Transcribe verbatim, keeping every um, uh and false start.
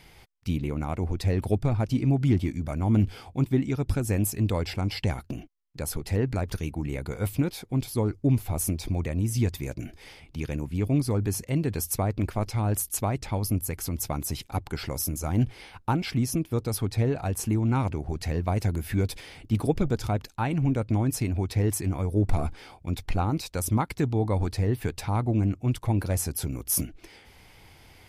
Die Leonardo Hotel-Gruppe hat die Immobilie übernommen und will ihre Präsenz in Deutschland stärken. Das Hotel bleibt regulär geöffnet und soll umfassend modernisiert werden. Die Renovierung soll bis Ende des zweiten Quartals zweitausendsechsundzwanzig abgeschlossen sein. Anschließend wird das Hotel als Leonardo Hotel weitergeführt. Die Gruppe betreibt hundertneunzehn Hotels in Europa und plant, das Magdeburger Hotel für Tagungen und Kongresse zu nutzen.